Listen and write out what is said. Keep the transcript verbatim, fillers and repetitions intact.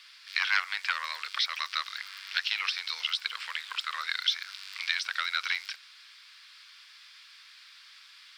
Es realmente agradable pasar la tarde, aquí en los ciento dos estereofónicos de Radio Odisea, de esta cadena treinta.